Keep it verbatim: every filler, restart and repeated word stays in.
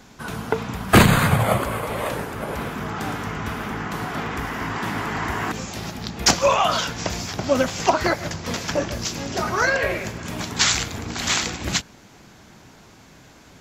Motherfucker! Get ready!